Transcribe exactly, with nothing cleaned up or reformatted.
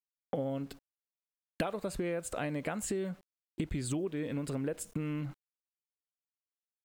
Und dadurch, dass wir jetzt eine ganze Episode in unserem letzten